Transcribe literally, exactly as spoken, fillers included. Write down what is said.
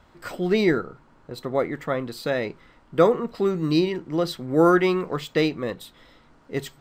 clear as to what you're trying to say. Don't include needless wording or statements. It's